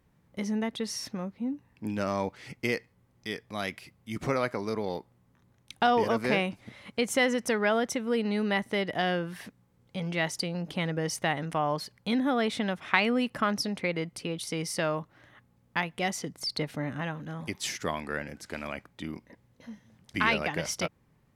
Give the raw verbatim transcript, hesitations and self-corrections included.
Isn't that just smoking? No, it it like you put like a little. Oh, okay. It. it says it's a relatively new method of ingesting cannabis that involves inhalation of highly concentrated T H C. So, I guess it's different. I don't know. It's stronger, and it's gonna like do. Be I a, like gotta a, stick.